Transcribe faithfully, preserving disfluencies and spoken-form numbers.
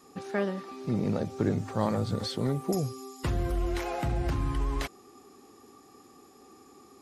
Further. You mean like putting piranhas in a swimming pool?